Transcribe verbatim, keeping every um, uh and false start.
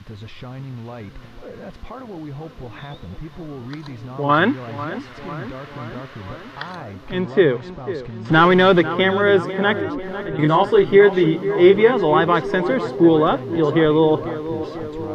as a shining light. That's part of what we hope will happen. People will read these novels one, and realize, one, yes, it's getting darker and darker, but I and two. So now we know the camera is connected. You can also hear the A V I, the live box sensor, spool up. You'll hear a little